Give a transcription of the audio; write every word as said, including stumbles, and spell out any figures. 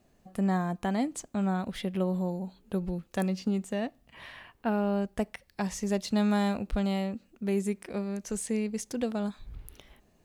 na tanec, ona už je dlouhou dobu tanečnice, uh, tak asi začneme úplně basic, uh, co jsi vystudovala.